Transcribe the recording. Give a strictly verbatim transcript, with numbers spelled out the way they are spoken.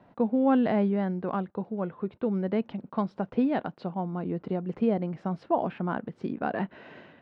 alkohol är ju ändå alkoholsjukdom. När det är konstaterat så har man ju ett rehabiliteringsansvar som arbetsgivare.